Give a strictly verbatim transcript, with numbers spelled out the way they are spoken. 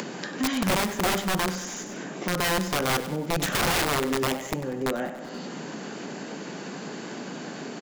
Relax, watch all those all those uh, like movie drama, relaxing already, right?